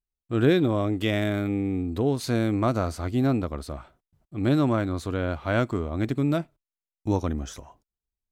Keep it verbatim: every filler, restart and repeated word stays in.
例の案件、どうせまだ先なんだからさ。目の前のそれ早く上げてくんない？わかりました。